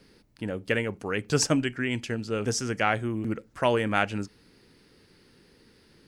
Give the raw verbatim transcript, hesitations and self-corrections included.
you know, getting a break to some degree in terms of this is a guy who you would probably imagine is